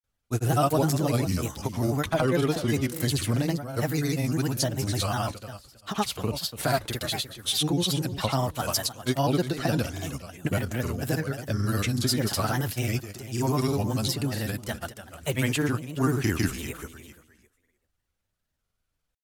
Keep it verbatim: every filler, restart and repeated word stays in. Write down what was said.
With loved ones like you, who were tirelessly running everything with sentences out. Hospitals, factories, schools, and power plants, they all depend on you. No matter whether emergency or time of need, you are the ones who did it. At Ranger, we're here for you.